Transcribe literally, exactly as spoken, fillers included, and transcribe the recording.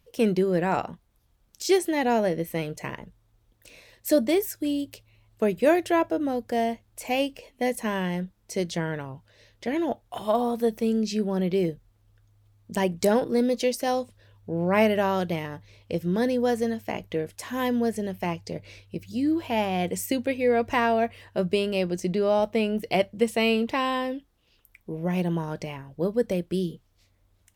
can do it all, just not all at the same time. So this week, for your drop of mocha, take the time to journal. Journal all the things you want to do. Like, don't limit yourself. Write it all down. If money wasn't a factor, if time wasn't a factor, if you had a superhero power of being able to do all things at the same time, write them all down. What would they be?